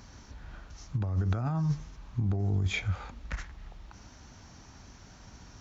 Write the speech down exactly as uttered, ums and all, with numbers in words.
Богдан Булычев.